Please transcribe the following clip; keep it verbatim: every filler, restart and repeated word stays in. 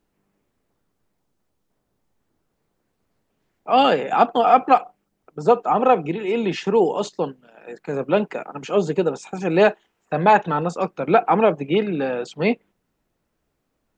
اه عمرو عمرو بالظبط. عمرو عبد الجليل ايه اللي يشهره اصلا كازابلانكا؟ انا مش قصدي كده، بس حاسس ان هي سمعت مع الناس اكتر. لا عمرو عبد الجليل آه، اسمه ايه،